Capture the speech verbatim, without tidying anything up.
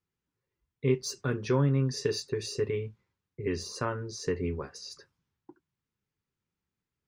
Its adjoining sister city is Sun City West.